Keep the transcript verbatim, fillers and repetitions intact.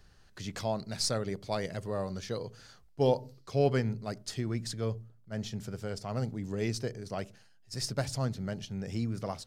because you can't necessarily apply it everywhere on the show. But Corbyn, like two weeks ago, mentioned for the first time, I think we raised it, it was like, is this the best time to mention that he was the last?